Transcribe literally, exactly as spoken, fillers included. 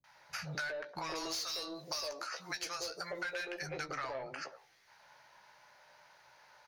that colossal bulk which was embedded in the ground.